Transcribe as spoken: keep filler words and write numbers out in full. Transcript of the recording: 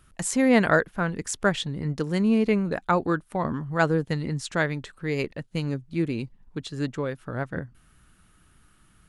Assyrian art found expression in delineating the outward form rather than in striving to create a thing of beauty, which is a joy forever.